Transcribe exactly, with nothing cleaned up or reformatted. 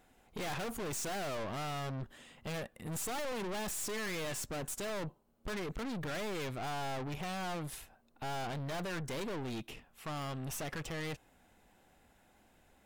Yeah, hopefully so. Um, and, and slightly less serious, but still pretty pretty grave. Uh, we have uh, another data leak from the Secretary of